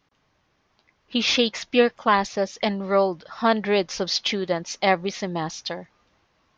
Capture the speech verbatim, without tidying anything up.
His Shakespeare classes enrolled hundreds of students every semester.